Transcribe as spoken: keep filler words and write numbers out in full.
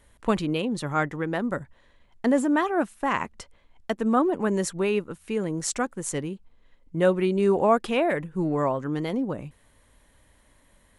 Twenty names are hard to remember. And as a matter of fact, at the moment when this wave of feeling struck the city, nobody knew or cared who were aldermen anyway.